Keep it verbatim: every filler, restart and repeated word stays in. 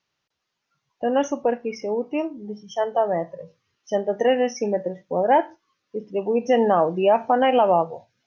Té una superfície útil de seixanta metres, seixanta-tres decímetres quadrats, distribuïts en nau, diàfana i lavabo.